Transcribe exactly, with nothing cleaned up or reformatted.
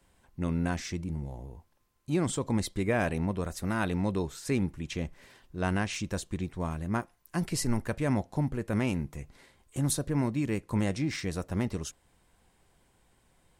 non nasce di nuovo. Io non so come spiegare in modo razionale, in modo semplice, la nascita spirituale, ma anche se non capiamo completamente e non sappiamo dire come agisce esattamente lo spirito,